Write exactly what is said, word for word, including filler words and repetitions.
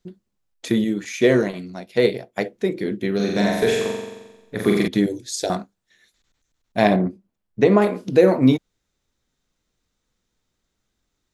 to you sharing like, hey, I think it would be really beneficial if we could do some. And they might, they don't need